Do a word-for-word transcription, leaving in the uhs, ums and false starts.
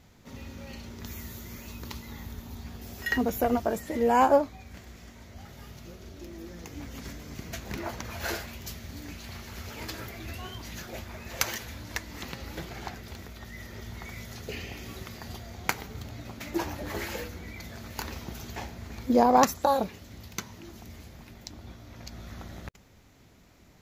Vamos a pasarnos para este lado. Ya va a estar.